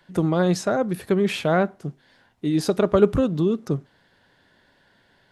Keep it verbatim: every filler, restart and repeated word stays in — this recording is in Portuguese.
mais, sabe? Fica meio chato. E isso atrapalha o produto.